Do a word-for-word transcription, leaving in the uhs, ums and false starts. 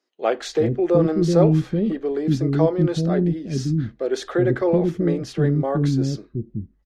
Like Stapledon himself, he believes in communist ideas, but is critical of mainstream Marxism.